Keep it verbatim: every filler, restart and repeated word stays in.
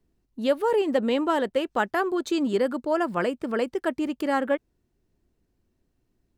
எவ்வாறு இந்த மேம்பாலத்தை பட்டாம்பூச்சியின் இறகு போல வளைத்து வளைத்து கட்டியிருக்கிறார்கள்